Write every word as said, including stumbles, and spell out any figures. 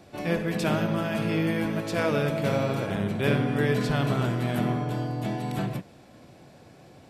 Every time I hear Metallica and every time I'm out,